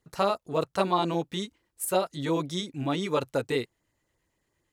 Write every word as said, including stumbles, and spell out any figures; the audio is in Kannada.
ಥ ವರ್ತಮಾನೋಽಪಿ ಸ ಯೋಗೀ ಮಯಿ ವರ್ತತೇ।